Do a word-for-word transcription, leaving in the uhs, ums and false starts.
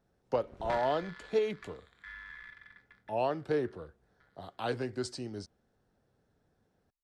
But on paper, on paper, uh, I think this team is